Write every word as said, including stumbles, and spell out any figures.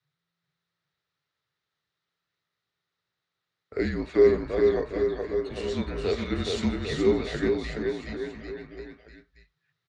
أيوه فعلًا معاك حق فعلًا، خصوصًا إن أفلام السوق دي بقى والحاجات والحاجات دي